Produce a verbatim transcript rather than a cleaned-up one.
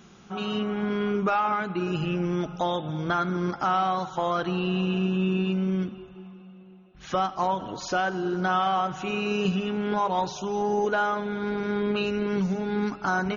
من بعدهم قرنا آخرين فأرسلنا فيهم رسولا منهم أن